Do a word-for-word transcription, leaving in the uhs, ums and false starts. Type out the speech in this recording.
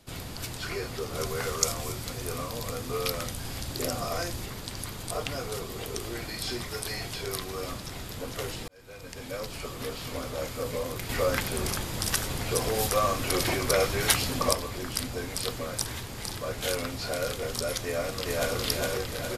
skins that I wear around with me, you know, and uh, yeah, I, I've never really seen the need to uh, impersonate anything else for the rest of my life. I've always tried to, to hold on to a few values and qualities and things that my, my parents had, and that the island had, the island had.